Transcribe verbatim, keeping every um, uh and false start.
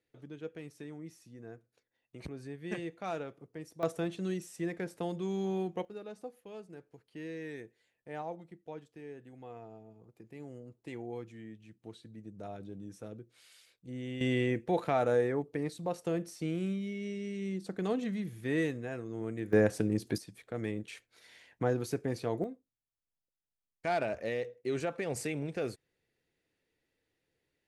Na vida eu já pensei em um e se, né? Inclusive, cara, eu penso bastante no e se na questão do próprio The Last of Us, né? Porque é algo que pode ter ali uma. Tem tem um teor de, de possibilidade ali, sabe? E, pô, cara, eu penso bastante sim, e- só que não de viver, né, no universo ali especificamente. Mas você pensa em algum? Cara, é, eu já pensei muitas